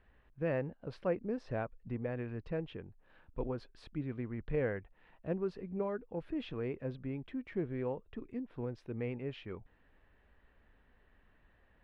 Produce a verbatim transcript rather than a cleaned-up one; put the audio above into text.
Then a slight mishap demanded attention, but was speedily repaired, and was ignored officially as being too trivial to influence the main issue.